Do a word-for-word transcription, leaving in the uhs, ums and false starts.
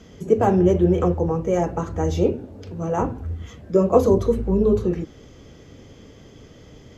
N'hésitez pas à me les donner en commentaire, à partager. Voilà. Donc, on se retrouve pour une autre vidéo.